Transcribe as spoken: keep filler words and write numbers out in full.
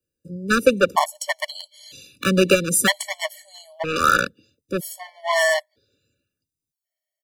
nothing but positivity. And again, a centering of who you are before